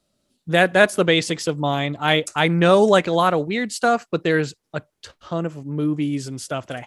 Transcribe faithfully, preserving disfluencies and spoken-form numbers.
that that's the basics of mine. I, I know like a lot of weird stuff, but there's a ton of movies and stuff that I